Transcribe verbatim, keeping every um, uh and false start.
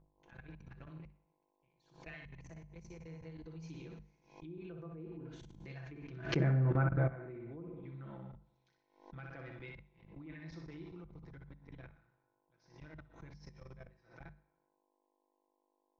a la víctima, al hombre, sustraen esas especies desde el domicilio, y los dos vehículos de las víctimas, que eran uno marca Great Wall y uno marca B M W, huyen en esos vehículos. Posteriormente la, la señora, la mujer, se logra desatar